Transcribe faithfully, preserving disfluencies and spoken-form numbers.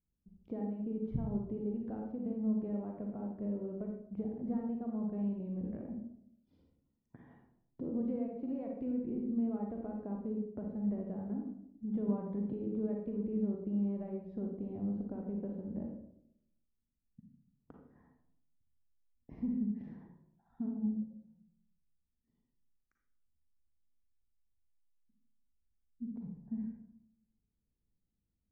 जाने की इच्छा होती है, लेकिन काफी दिन हो गया वाटर पार्क गए हुए, बट जा, जाने का मौका ही नहीं मिल रहा है। तो मुझे एक्चुअली एक्टिविटीज़ में वाटर पार्क काफ़ी पसंद है जाना। जो वाटर की जो एक्टिविटीज़ होती हैं, राइड्स होती हैं, वो सब काफ़ी पसंद है। हाँ।